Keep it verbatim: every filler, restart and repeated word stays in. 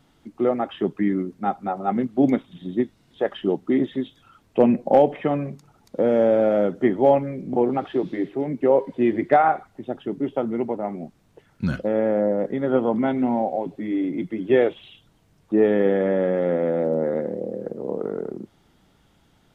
πλέον αξιοποιη... να, να, να μην μπούμε στη συζήτηση αξιοποίησης των όποιων ε, πηγών μπορούν να αξιοποιηθούν και, και ειδικά της αξιοποίησης του Αλμυρού ποταμού. Ναι. Ε, είναι δεδομένο ότι οι πηγές και